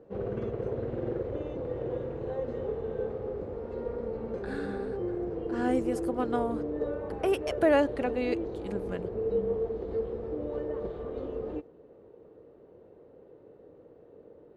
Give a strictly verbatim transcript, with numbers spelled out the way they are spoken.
Ay, Dios, cómo no. Eh, pero creo que yo... Bueno.